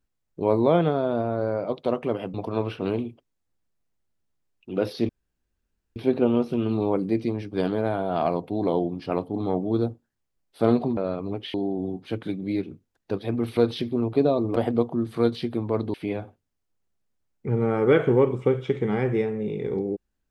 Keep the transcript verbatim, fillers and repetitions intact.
والله انا اكتر اكله بحب مكرونه بشاميل. بس الفكره مثلا ان والدتي مش بتعملها على طول او مش على طول موجوده، فانا ممكن مالكش بشكل كبير. انت بتحب الفرايد تشيكن وكده ولا بحب اكل الفرايد تشيكن برضو فيها؟ انا باكل برضه فرايد تشيكن عادي يعني،